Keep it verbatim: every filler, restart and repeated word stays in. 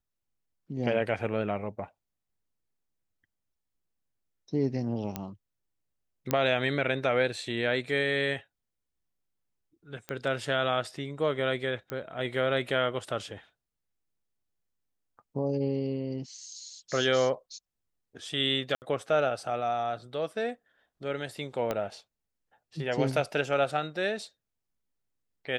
que Ya, haya que hacerlo de la ropa. sí, tienes razón. Vale, a mí me renta a ver si hay que despertarse a las cinco, a qué hora hay que, despe- hay que hora hay que acostarse. Pues Rollo, si te acostaras a las doce duermes cinco horas. Si te sí, acuestas tres horas antes, que